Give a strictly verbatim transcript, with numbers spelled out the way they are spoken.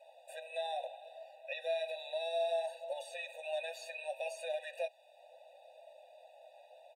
في النار. عباد الله، أوصيكم ونفسي المقصرة بتقوى